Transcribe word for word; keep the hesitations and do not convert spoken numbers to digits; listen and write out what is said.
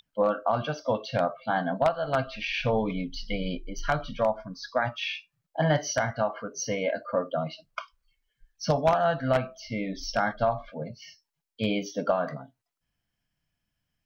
but I'll just go to our plan. And what I'd like to show you today is how to draw from scratch. And let's start off with, say, a curved item. So what I'd like to start off with is the guideline.